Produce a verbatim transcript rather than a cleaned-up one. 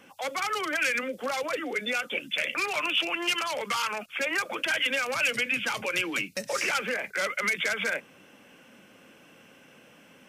oba no hele ni mukura wayi wani atonche no no so nyima oba no se nya kutaji ni awale be di sabone we o ti ase me chese